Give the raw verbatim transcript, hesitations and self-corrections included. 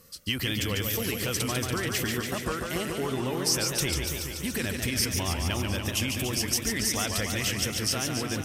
You can enjoy a fully customized bridge for your upper and or lower set of teeth. You can have peace of mind knowing that the GeForce Experience Lab technicians have designed more than